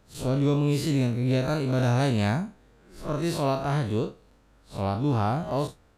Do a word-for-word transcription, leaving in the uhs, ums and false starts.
Sholat juga mengisi dengan kegiatan ibadah lainnya seperti sholat tahajud, sholat duha, atau